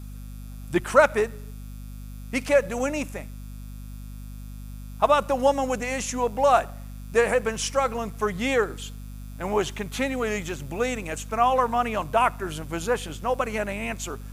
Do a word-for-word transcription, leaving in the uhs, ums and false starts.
decrepit. He can't do anything. How about the woman with the issue of blood that had been struggling for years and was continually just bleeding, had spent all her money on doctors and physicians. Nobody had an answer